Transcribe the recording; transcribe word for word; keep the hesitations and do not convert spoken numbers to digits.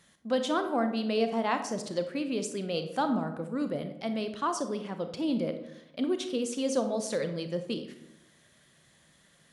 But John Hornby may have had access to the previously made thumb mark of Reuben and may possibly have obtained it, in which case he is almost certainly the thief.